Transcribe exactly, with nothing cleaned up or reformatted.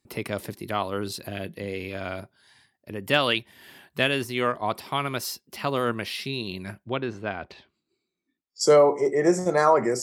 take out fifty dollars at a uh, at a deli. That is your autonomous teller machine. What is that? So it, it is analogous